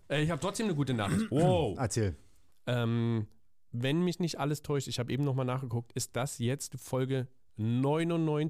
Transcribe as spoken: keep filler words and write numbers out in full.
Äh, ich habe trotzdem eine gute Nachricht. Wow. Erzähl. Ähm, wenn mich nicht alles täuscht, ich habe eben nochmal nachgeguckt, ist das jetzt Folge neunundneunzig